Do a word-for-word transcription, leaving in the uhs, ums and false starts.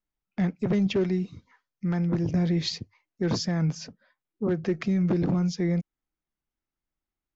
And eventually, men will nourish your sands, where the game will once again